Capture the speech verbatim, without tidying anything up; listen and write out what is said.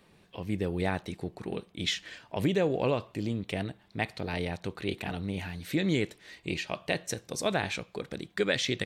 a videójátékokról is. A videó alatti linken megtaláljátok Rékának néhány filmjét, és ha tetszett az adás, akkor pedig kövessétek